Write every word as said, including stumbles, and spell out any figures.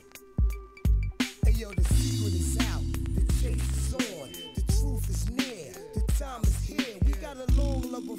Hey yo, the secret is out, the chase is on, the truth is near, the time is here. We got a long love